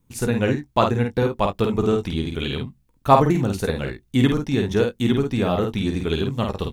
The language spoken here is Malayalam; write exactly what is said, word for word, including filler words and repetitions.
മത്സരങ്ങൾ പതിനെട്ട് പത്തൊൻപത് തീയതികളിലും കബഡി മത്സരങ്ങൾ ഇരുപത്തിയഞ്ച് ഇരുപത്തിയാറ് തീയതികളിലും നടത്തും.